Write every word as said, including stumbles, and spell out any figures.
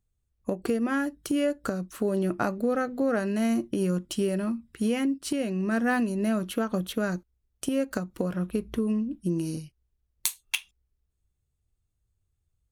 Okema tye ka pwonyo aguragurane i otyeno pien ceng ma rangine ocwak ocwak tye ka poto ki tung i ngeye.